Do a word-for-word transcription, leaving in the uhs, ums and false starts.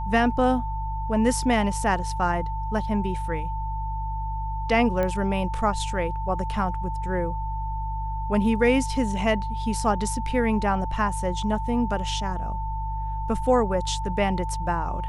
Vampa, when this man is satisfied, let him be free. Danglars remained prostrate while the Count withdrew. When he raised his head, he saw disappearing down the passage nothing but a shadow, before which the bandits bowed.